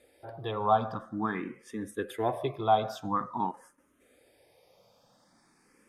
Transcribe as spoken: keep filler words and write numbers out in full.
the right of way since the traffic lights were off.